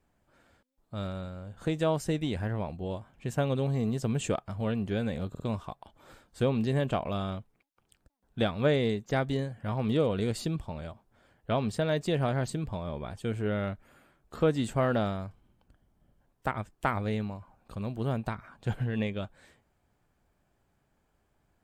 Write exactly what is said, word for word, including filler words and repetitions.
嗯，黑胶 C D 还是网播，这三个东西你怎么选，或者你觉得哪个更好？所以我们今天找了两位嘉宾，然后我们又有了一个新朋友。然后我们先来介绍一下新朋友吧，就是科技圈的大大 V 吗？可能不算大，就是那个